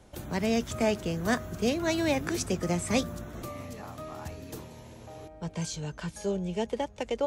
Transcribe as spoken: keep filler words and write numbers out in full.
わら焼き体験は電話予約してください。私はカツオ苦手だったけど